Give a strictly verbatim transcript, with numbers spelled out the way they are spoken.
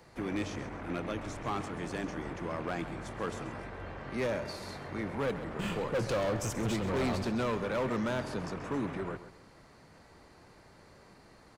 To initiate, and I'd like to sponsor his entry into our rankings personally. Yes, we've read your reports. The dog just You'll be pleased around. to know that Elder Maxons approved your request.